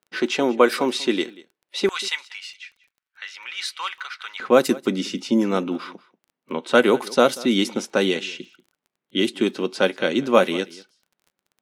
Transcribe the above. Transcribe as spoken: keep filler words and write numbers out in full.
больше, чем в большом селе. Всего семь тысяч. А земли столько, что не хватит по десятине на душу. Но царек в царстве есть настоящий. Есть у этого царька и дворец,